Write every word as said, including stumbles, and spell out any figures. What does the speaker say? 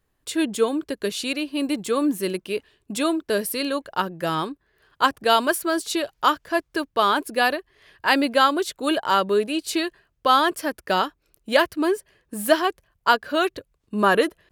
چھُ جۆم تہٕ کٔشیٖر ہٕنٛدِ جۆم ضِلہٕ کہِ جۆم تَحصیٖلُک اَکھ گام اَتھ گامَس منٛز چھِ اکھ ہتھ تہٕ پانٛژ گَرٕ اَمہِ گامٕچ کُل آبٲدی چھِ پانٛژ ہتھ کاہ یَتھ منٛز زٕ ہتھ اکہأٹھ مرد